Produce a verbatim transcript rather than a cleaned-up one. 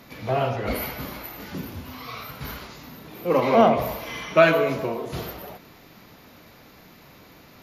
バランスがほらほらほらだいぶんと